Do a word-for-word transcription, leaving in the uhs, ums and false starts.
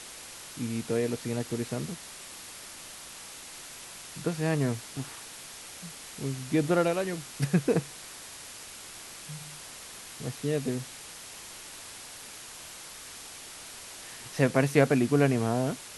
y todavía lo siguen actualizando. doce años, uf, diez dólares al año. Imagínate. Se me parecía película animada.